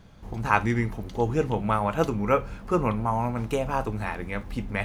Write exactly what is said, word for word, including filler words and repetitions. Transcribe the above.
ผมถามนิดนึงผมกลัวเพื่อนผมเมาอะถ้าสมมติว่าเพื่อนผมเมาแล้วมันแก้ผ้าตรงหาอย่างเงี้ยผิดไหม